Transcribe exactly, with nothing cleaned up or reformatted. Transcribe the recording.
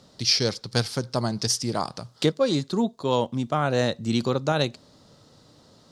t-shirt perfettamente stirata. Che poi il trucco mi pare di ricordare